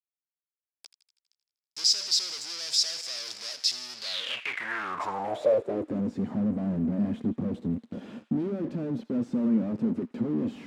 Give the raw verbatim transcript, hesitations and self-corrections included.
This episode of Real Life Sci-Fi is brought to you by Epic Reader for the new sci-fi fantasy hardbound by Ashley Poston. New York Times bestselling author Victoria